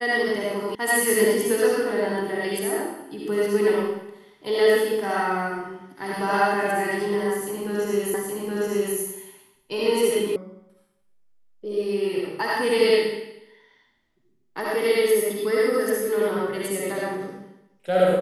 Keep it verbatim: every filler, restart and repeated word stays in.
realmente algo que hace ser chistoso con la naturaleza. Y pues bueno, en la África hay vacas, gallinas, entonces, entonces en ese tipo, eh, a querer, a querer ese tipo de cosas que uno no aprecia tanto. Claro.